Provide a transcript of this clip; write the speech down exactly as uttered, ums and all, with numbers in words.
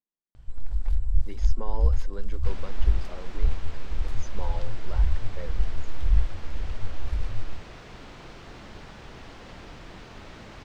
These small cylindrical bunches are winged with small black berries.